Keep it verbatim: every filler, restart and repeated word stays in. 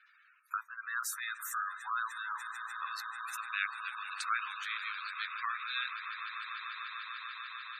I've been a Mavs fan for a while now. I was, was a Mac when they won the title. J V was a big part of that.